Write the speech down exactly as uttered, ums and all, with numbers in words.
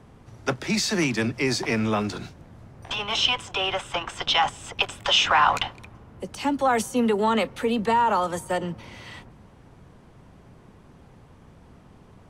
The Piece of Eden is in London. The Initiate's data sync suggests it's the Shroud. The Templars seem to want it pretty bad all of a sudden.